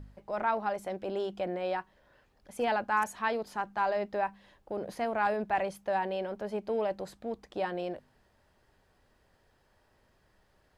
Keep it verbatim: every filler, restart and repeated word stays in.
kun on rauhallisempi liikenne ja siellä taas hajut saattaa löytyä, kun seuraa ympäristöä, niin on tosi tuuletusputkia, niin